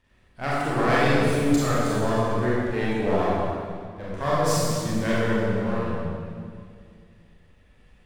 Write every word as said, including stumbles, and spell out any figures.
After riding a few times along the great paved walk, and promising to be better in the morning,